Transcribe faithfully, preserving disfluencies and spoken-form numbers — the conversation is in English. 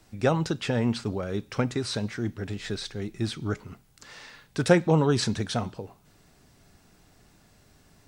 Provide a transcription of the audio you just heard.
begun to change the way twentieth century British history is written. To take one recent example,